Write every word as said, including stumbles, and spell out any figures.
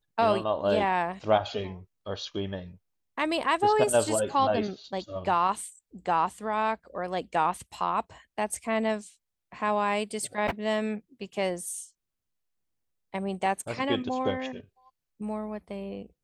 You know, Oh, not like yeah. thrashing or screaming. I mean, I've Just kind always of just like called them nice like songs. goth goth rock or like goth pop. That's kind of how I describe them because I mean that's That's a kind of good more description. more what they